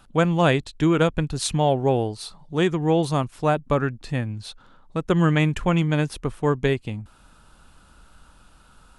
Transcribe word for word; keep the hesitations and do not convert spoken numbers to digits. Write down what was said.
When light, do it up into small rolls. Lay the rolls on flat buttered tins. Let them remain twenty minutes before baking.